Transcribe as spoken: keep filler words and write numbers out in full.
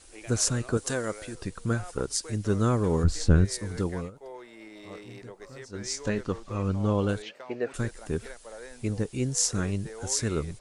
The psychotherapeutic methods in the narrower sense of the word are in the present state of our knowledge ineffective in the insane asylum.